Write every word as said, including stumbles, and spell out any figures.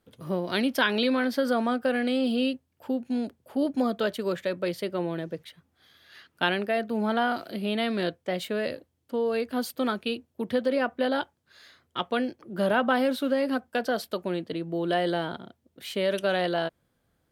हो आणि चांगली माणसं जमा करणे ही खूप म खूप महत्त्वाची गोष्ट आहे पैसे कमवण्यापेक्षा. कारण काय तुम्हाला हे नाही मिळत त्याशिवाय तो एक असतो ना, की कुठेतरी आपल्याला आपण घराबाहेर सुद्धा एक हक्काचं असतं कोणीतरी बोलायला, शेअर करायला.